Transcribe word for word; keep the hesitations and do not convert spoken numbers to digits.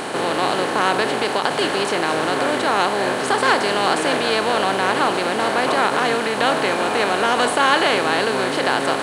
ဘောနော်အဲ့လိုဘာပဲဖြစ်ဖြစ်ပေါ့အသိပေးချင်တာပေါ့နော်သူတို့ကြောက်ဟိုစစချင်းတော့အဆင်ပြေရပေါ့နော်နားထောင်ပြီးမှနောက်ပိုင်းကျအာယုံတွေတော့တယ်ပေါ့တဲ့မလာမစားလဲပါအဲ့လိုမျိုးဖြစ်တာဆို